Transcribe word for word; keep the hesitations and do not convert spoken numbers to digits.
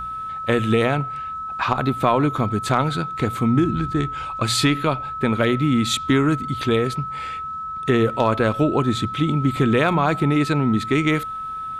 At læreren har de faglige kompetencer, kan formidle det og sikre den rigtige spirit i klassen, og at der er ro og disciplin. Vi kan lære meget af kineserne, men vi skal ikke efter